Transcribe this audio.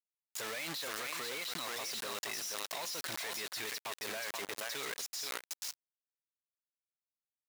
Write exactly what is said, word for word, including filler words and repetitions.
The range of recreational possibilities also contribute to its popularity with tourists.